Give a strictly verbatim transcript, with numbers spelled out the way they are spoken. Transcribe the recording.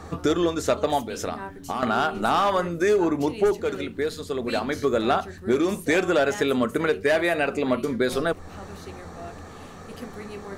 தெருவில் வந்து சத்தமா பேசுறான். ஆனா நான் வந்து ஒரு முற்போக்கு கருத்தில் பேச சொல்லக்கூடிய அமைப்புகள்லாம் வெறும் தேர்தல் அரசியல் மட்டுமே தேவையான இடத்துல மட்டும் பேசணும்.